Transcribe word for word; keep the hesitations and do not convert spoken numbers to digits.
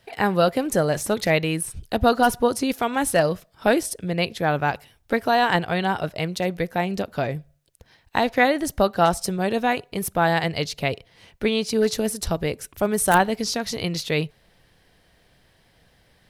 And welcome to Let's Talk Tradies, a podcast brought to you from myself, host Monique Dralovac, bricklayer and owner of m j bricklaying dot co. I have created this podcast to motivate, inspire and educate, bringing you to a choice of topics from inside the construction industry.